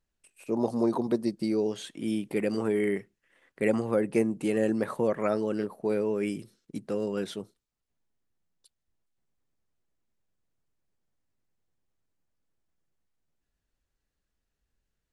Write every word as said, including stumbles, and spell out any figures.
somos muy competitivos y queremos ir, queremos ver quién tiene el mejor rango en el juego y, y todo eso.